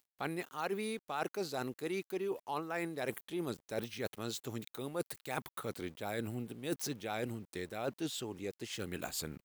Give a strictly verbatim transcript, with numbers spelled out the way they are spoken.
پنٛنہِ R V پارکٕچ زانٛکٲری کٔرِو آن لایِن ڈایریٚکٹرٛی منٛز درٕج یَتھ منٛز تُہنٛدۍ قۭمَت، کیمپ خٲطرٕ جایَن ہُنٛد میٖژ، جایَن ہُنٛد تعداد تہٕ سٔہوٗلِیَت شٲمِل آسن۔